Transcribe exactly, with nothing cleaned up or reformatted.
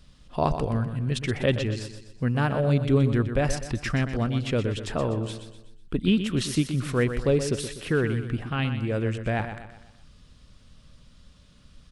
Hawthorne and Mister Hedges were not only doing their best to trample on each other's toes, but each was seeking for a place of security behind the other's back.